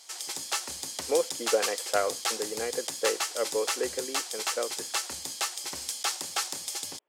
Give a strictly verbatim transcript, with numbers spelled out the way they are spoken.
Most Cuban exiles in the United States are both legally and self-displaced.